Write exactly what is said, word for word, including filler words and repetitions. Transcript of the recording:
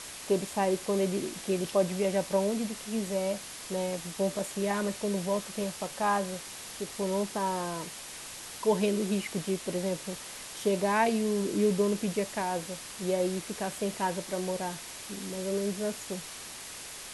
que ele sai, quando ele, que ele pode viajar para onde ele quiser, né? Vão passear, mas quando volta tem a sua casa, tipo, não tá correndo risco de, por exemplo, chegar e o, e o dono pedir a casa, e aí ficar sem casa para morar, mais ou menos assim.